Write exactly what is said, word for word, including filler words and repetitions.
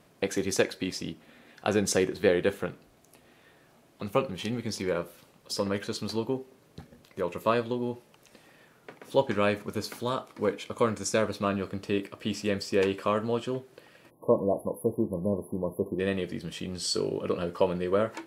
x eighty-six P C, as inside it's very different. On the front of the machine we can see we have Sun Microsystems logo, the Ultra five logo, floppy drive with this flap which according to the service manual can take a P C M C I E card module. Currently that's not fitted, and I've never seen one fitted in any of these machines, so I don't know how common they were.